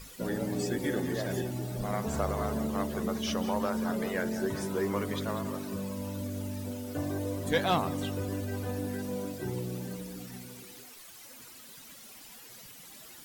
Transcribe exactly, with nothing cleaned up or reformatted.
پایان موسیقی رو میشنید. منم سلام عرض می‌کنم خدمت شما و همه عزیزایی که صدای ما رو میشنون. تئاتر